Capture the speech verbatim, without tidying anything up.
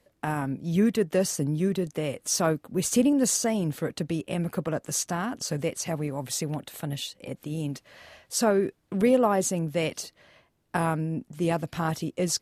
um, you did this and you did that. So we're setting the scene for it to be amicable at the start. So that's how we obviously want to finish at the end. So realising that um, the other party is